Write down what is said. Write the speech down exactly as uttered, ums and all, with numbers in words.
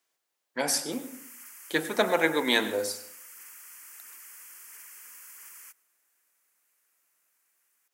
¿Ah, sí? ¿Qué frutas me recomiendas?